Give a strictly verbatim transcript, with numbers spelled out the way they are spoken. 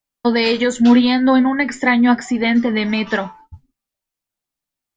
de ellos muriendo en un extraño accidente de metro.